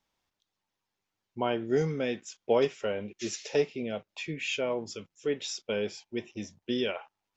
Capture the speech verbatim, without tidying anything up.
My roommate's boyfriend is taking up two shelves of fridge space with his beer.